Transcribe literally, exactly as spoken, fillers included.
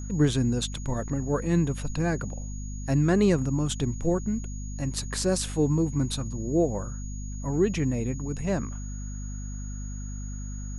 Fibers in this department were indefatigable, and many of the most important and successful movements of the war originated with him.